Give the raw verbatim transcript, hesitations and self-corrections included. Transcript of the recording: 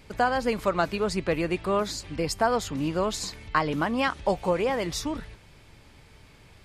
Portadas de informativos y periódicos de Estados Unidos, Alemania o Corea del Sur.